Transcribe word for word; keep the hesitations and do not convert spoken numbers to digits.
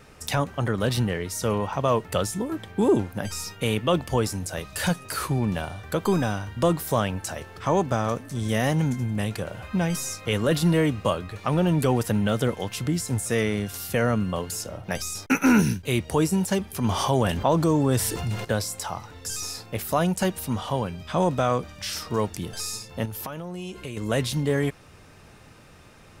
count under legendary, so how about Guzzlord? Ooh, nice. A bug poison type, Kakuna. Kakuna. Bug flying type. How about Yanmega? Nice. A legendary bug. I'm gonna go with another Ultra Beast and say Pheromosa. Nice. A poison type from Hoenn. I'll go with Dustox. A flying type from Hoenn. How about Tropius? And finally, a legendary